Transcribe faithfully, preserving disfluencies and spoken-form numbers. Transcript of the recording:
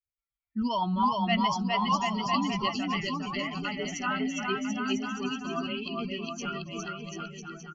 L'uomo venne sconvolto immediatamente ad essersi dei fuori e dei fuori.